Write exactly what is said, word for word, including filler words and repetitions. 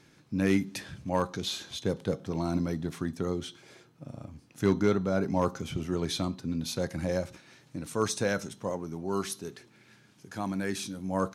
Nate, Marcus stepped up to the line and made their free throws. Uh, feel good about it. Marcus was really something in the second half. In the first half, it's probably the worst that the combination of Marcus